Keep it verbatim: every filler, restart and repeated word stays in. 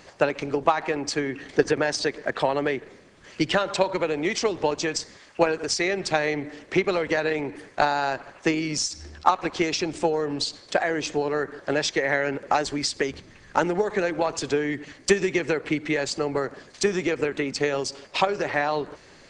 that it can go back into the domestic economy. You can't talk about a neutral budget while at the same time people are getting uh, these application forms to Irish Water and Uisce Éireann as we speak. And they're working out what to do. Do they give their P P S number? Do they give their details? How the hell